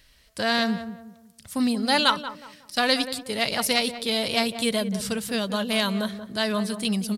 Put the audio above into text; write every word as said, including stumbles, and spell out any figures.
For min del da, så er det viktigere, altså jeg er, ikke, jeg er ikke redd for å føde alene. Det er uansett ingen som